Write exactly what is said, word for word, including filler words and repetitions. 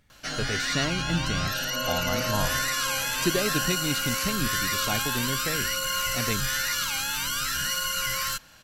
that they sang and danced all night long. Today, the Pygmies continue to be discipled in their faith, and they